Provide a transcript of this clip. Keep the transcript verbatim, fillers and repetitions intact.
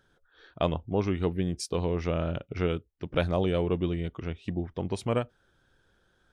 Áno, môžu ich obviniť z toho, že, že to prehnali a urobili akože chybu v tomto smere.